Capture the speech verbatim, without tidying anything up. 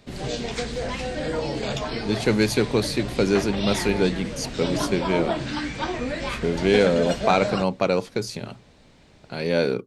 Deixa eu ver se eu consigo fazer as animações da Jinx pra você ver, ó. Deixa eu ver, ó. Ela para, quando ela para, ela fica assim, ó. Aí